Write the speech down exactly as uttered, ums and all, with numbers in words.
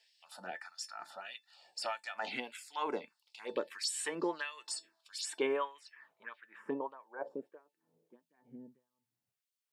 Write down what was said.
for that kind of stuff, right? So I've got my hand floating, okay? But for single notes, for scales, you know, for these single note riffs and stuff, get that hand down,